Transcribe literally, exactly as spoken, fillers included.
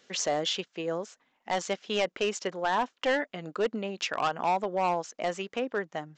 says she feels as if he had pasted laughter and good nature on all the walls as he papered them.